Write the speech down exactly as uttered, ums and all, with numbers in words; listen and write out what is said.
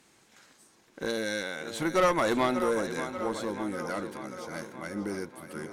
えー、それからまあ エムアンドエー で放送分野であるとかですね、まあ、エンベデッドという